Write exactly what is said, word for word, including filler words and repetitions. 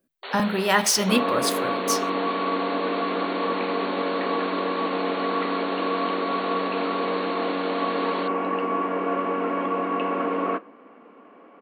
Angry Action Naples fruit.